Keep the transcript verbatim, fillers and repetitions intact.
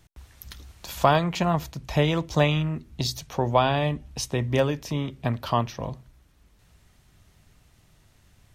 The function of the tailplane is to provide stability and control.